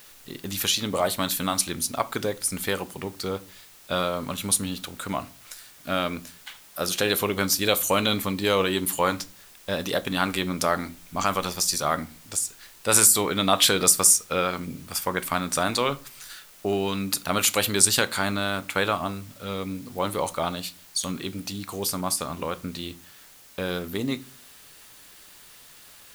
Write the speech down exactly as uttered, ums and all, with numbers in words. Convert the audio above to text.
die verschiedenen Bereiche meines Finanzlebens sind abgedeckt, es sind faire Produkte äh, und ich muss mich nicht drum kümmern. Ähm, also stell dir vor, du kannst jeder Freundin von dir oder jedem Freund äh, die App in die Hand geben und sagen, mach einfach das, was die sagen. Das, das ist so in a nutshell das, was, ähm, was Forget Finance sein soll. Und damit sprechen wir sicher keine Trader an, ähm, wollen wir auch gar nicht, sondern eben die große Masse an Leuten, die äh, wenig